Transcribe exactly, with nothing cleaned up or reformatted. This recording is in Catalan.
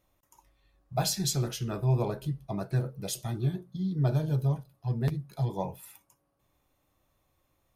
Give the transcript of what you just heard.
Va ser seleccionador de l'equip amateur d'Espanya i medalla d'or al mèrit al golf.